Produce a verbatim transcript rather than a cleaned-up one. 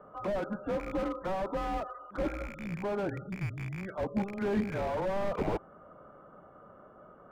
ba da tangarɗa ba, kan marar izini abun rainawa.